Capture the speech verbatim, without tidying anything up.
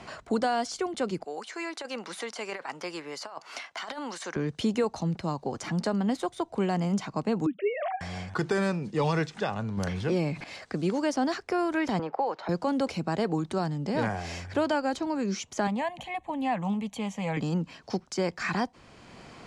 보다 실용적이고 효율적인 무술 체계를 만들기 위해서 다른 무술을 비교 검토하고 장점만을 쏙쏙 골라내는 작업에 몰두해요. 그때는 영화를 찍지 않았는 모양이죠? 예, 그 미국에서는 학교를 다니고 절권도 개발에 몰두하는데요. 네. 그러다가 천구백육십사 년 캘리포니아 롱비치에서 열린 국제 가라